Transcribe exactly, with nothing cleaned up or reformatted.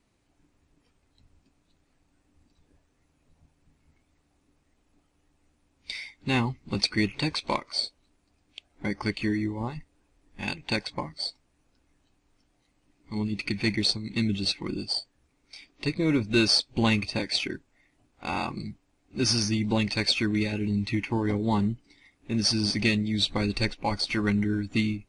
Now, let's create a text box. Right-click your U I, add a text box. And we'll need to configure some images for this. Take note of this blank texture. Um, this is the blank texture we added in tutorial one, and this is again used by the text box to render the